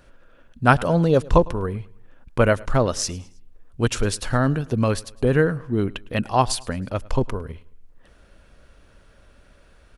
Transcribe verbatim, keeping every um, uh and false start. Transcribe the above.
not only of popery, but of prelacy, which was termed the most bitter root and offspring of popery.